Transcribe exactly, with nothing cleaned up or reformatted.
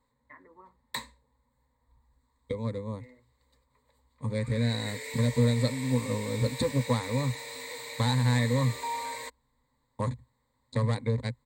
Đúng không? Đúng rồi, đúng rồi. Ok, thế là thế là tôi đang dẫn một dẫn trước một quả đúng không? ba hai đúng không? Rồi, cho bạn đưa ra